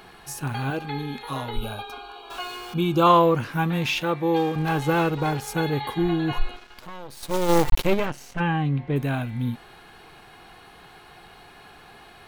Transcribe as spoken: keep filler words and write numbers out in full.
سحر می آید. بیدار همه شب و نظر بر سر کوه، تا صبح کی از سنگ به در می